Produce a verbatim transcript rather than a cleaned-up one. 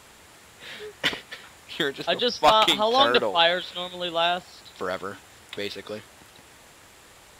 You're just I a just fucking thought, how long turtle. do fires normally last? Forever, basically.